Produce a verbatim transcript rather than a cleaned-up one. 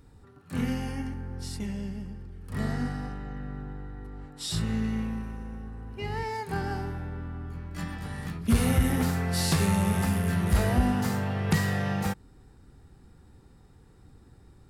谢谢了，喜悦了，别谢了。